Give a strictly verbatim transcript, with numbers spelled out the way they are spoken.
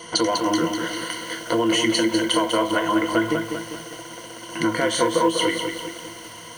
to one hundred. I want to shoot anything at twelve thousand eight hundred twenty. Okay, so those three.